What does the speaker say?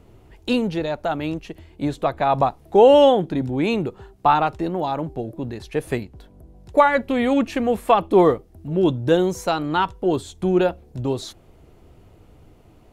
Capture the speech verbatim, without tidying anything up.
Indiretamente, isto acaba contribuindo para atenuar um pouco deste efeito. Quarto e último fator, mudança na postura dos